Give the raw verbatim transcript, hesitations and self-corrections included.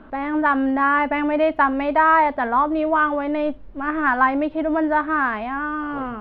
แป้งจำได้แป้งไม่ได้จำไม่ได้แต่รอบนี้วางไว้ในมหาลัยไม่คิดว่ามันจะหายอ่ะ